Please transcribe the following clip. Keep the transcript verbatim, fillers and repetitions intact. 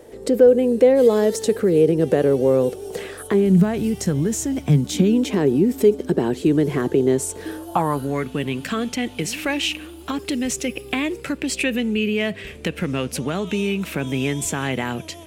devoting their lives to creating a better world. I invite you to listen and change how you think about human happiness. Our award-winning content is fresh, optimistic, and purpose-driven media that promotes well-being from the inside out.